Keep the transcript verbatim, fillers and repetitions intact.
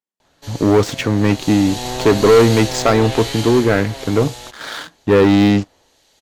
O osso tipo, meio que quebrou e meio que saiu um pouquinho do lugar, entendeu? E aí